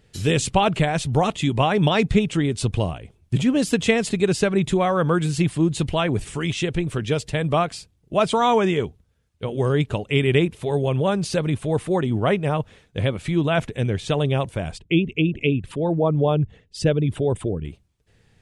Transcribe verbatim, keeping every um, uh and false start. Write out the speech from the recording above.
This podcast brought to you by My Patriot Supply. Did you miss the chance to get a seventy-two hour emergency food supply with free shipping for just ten bucks? What's wrong with you? Don't worry. Call eight eight eight, four one one, seven four four zero right now. They have a few left, and they're selling out fast. eight eight eight, four one one, seven four four zero.